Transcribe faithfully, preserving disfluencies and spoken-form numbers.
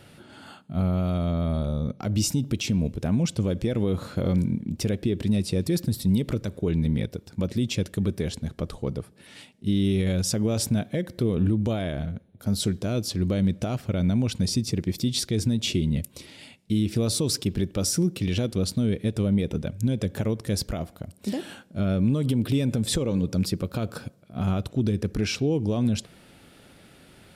Объяснить почему. Потому что, во-первых, терапия принятия ответственности не протокольный метод, в отличие от ка бэ тэшных подходов. И согласно ЭКТу, любая консультация, любая метафора, она может носить терапевтическое значение. И философские предпосылки лежат в основе этого метода. Но это короткая справка. Да? Многим клиентам все равно, там, типа, как, откуда это пришло. Главное, что